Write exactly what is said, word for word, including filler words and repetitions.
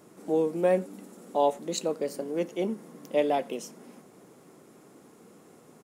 movement of dislocation within a lattice.